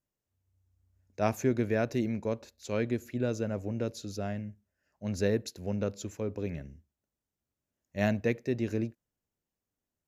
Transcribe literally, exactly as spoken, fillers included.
Dafür gewährte ihm Gott, Zeuge vieler seiner Wunder zu sein und selbst Wunder zu vollbringen. Er entdeckte die Relikte